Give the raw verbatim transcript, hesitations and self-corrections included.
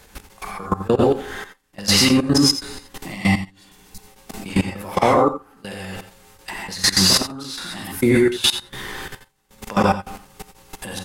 are built as humans, and we have a heart that has concerns and fears, but as